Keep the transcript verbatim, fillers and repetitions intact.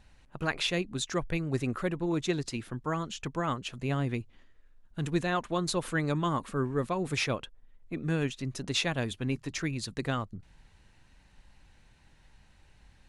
A black shape was dropping with incredible agility from branch to branch of the ivy, and without once offering a mark for a revolver shot, it merged into the shadows beneath the trees of the garden.